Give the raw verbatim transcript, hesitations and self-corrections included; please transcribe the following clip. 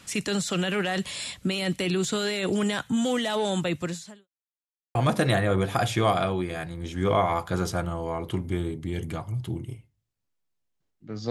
éxito en zona rural mediante el uso de una mula bomba y por eso saludo. عامة يعني ما بيلحقش يقع قوي، يعني مش بيقع كذا سنة وعلى طول بي- بيرجع على طول يعني. بالظبط.